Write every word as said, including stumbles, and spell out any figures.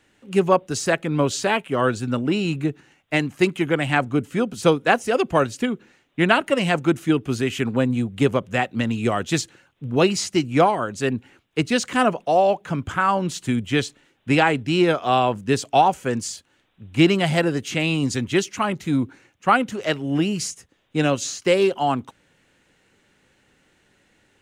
give up the second most sack yards in the league and think you're going to have good field. So that's the other part is, too, you're not going to have good field position when you give up that many yards, just wasted yards. And it just kind of all compounds to just the idea of this offense getting ahead of the chains and just trying to trying to at least, you know, stay on